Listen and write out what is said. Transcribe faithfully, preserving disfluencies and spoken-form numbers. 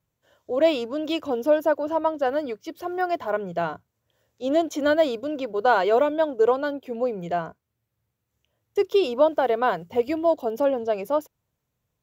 올해 이 분기 건설사고 사망자는 육십삼 명에 달합니다. 이는 지난해 이 분기보다 열한 명 늘어난 규모입니다. 특히 이번 달에만 대규모 건설 현장에서